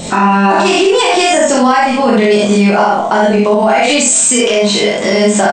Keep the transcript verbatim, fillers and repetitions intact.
Uh, okay, give me a case as to why people would donate to you out of other people who are actually sick and shit and stuff.